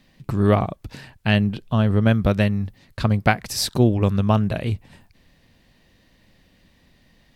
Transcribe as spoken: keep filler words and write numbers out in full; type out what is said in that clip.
grew up. And I remember then coming back to school on the Monday